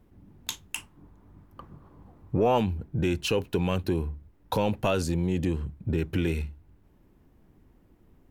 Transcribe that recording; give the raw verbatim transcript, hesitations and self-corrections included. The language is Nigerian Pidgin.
Worm dey chop tomato come pass the middle dey play.